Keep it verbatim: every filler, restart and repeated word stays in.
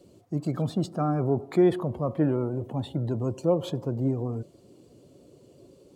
et qui consiste à invoquer ce qu'on pourrait appeler le, le principe de Butler, c'est-à-dire euh,